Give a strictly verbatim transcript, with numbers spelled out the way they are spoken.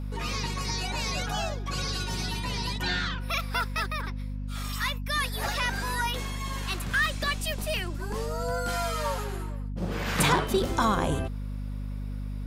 I've got you, Catboy! And I've got you too! Ooh. Tap the eye.